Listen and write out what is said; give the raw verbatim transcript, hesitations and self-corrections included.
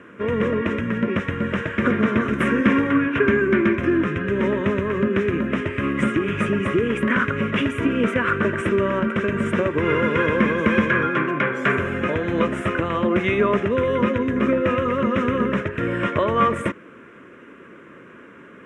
Ах, как сладко с тобой. Он ласкал ее долго, ласкал.